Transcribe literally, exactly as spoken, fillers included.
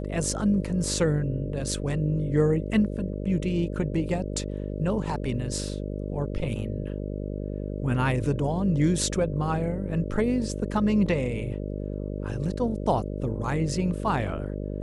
as unconcerned as when your infant beauty could beget no happiness or pain. When I the dawn used to admire and praise the coming day, I little thought the rising fire